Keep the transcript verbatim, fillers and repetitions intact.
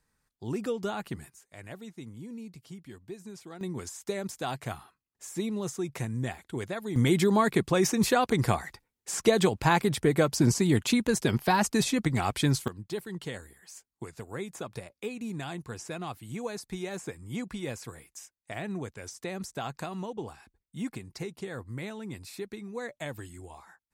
Legal documents and everything you need to keep your business running with Stamps dot com. Seamlessly connect with every major marketplace and shopping cart. Schedule package pickups and see your cheapest and fastest shipping options from different carriers, with rates up to eighty-nine percent off U S P S and U P S rates. And with the Stamps dot com mobile app, you can take care of mailing and shipping wherever you are.